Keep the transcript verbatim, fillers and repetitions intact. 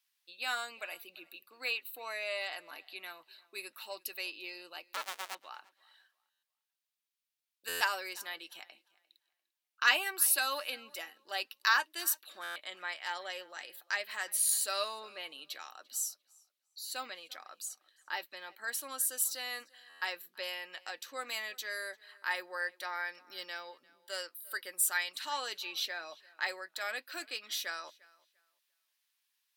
young, but I think you'd be great for it, and, like, you know, we could cultivate you, like, blah, blah, blah, blah. The salary is ninety K. I am so in debt. Like, at this point in my L A life, I've had so many jobs. So many jobs. I've been a personal assistant, I've been a tour manager, I worked on, you know, the freaking Scientology show, I worked on a cooking show.